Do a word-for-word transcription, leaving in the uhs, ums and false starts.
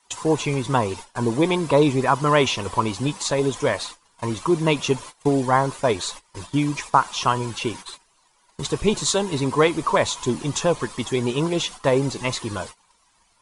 fortune is made, and the women gaze with admiration upon his neat sailor's dress, and his good-natured, full, round face, and huge, fat, shining cheeks. Mister Peterson is in great request to interpret between the English, Danes, and Eskimo.